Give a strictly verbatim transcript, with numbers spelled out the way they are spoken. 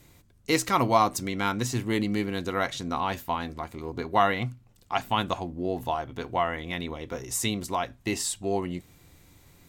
It's kind of wild to me, man. This is really moving in a direction that I find like a little bit worrying. I find the whole war vibe a bit worrying anyway, but it seems like this war in Ukraine